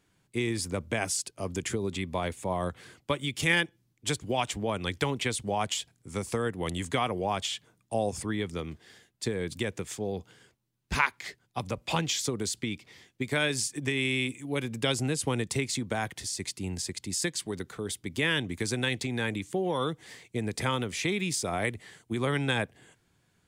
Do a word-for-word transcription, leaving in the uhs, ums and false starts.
is the best of the trilogy by far. But you can't just watch one. Like, don't just watch the third one. You've got to watch all three of them to get the full pack of the punch, so to speak, because the what it does in this one, it takes you back to sixteen sixty-six, where the curse began, because in nineteen ninety-four, in the town of Shadyside, we learn that